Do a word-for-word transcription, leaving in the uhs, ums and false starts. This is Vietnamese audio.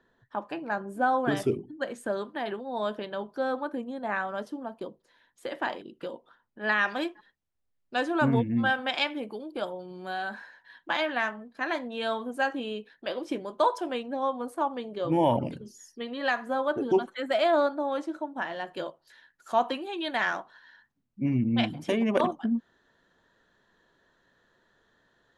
học cách làm dâu Cư này, phải xử. thức dậy sớm này, đúng rồi, phải nấu cơm các thứ như nào, nói chung là kiểu sẽ phải kiểu làm ấy. Nói chung là Ừ, bố ừ. mà mẹ em thì cũng kiểu mà bạn em làm khá là nhiều, thực ra thì mẹ cũng chỉ muốn tốt cho mình thôi, muốn sau mình Đúng kiểu rồi. mình đi làm dâu các Tự thứ nó túc. sẽ dễ hơn thôi, chứ không phải là kiểu khó tính hay như nào. Ừ, Mẹ ừ. cũng chỉ Thấy muốn như vậy tốt mà. cũng